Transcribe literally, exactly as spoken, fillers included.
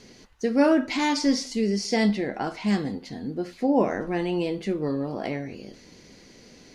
The road passes through the center of Hammonton before running into rural areas.